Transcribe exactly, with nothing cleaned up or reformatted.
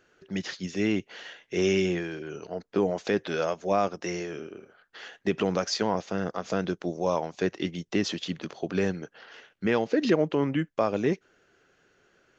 maîtrisé et euh, on peut en fait avoir des, euh, des plans d'action afin, afin de pouvoir en fait éviter ce type de problème. Mais en fait, j'ai entendu parler